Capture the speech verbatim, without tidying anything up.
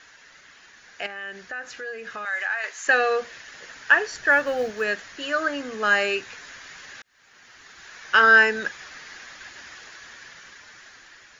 And that's really hard. I, so I struggle with feeling like I'm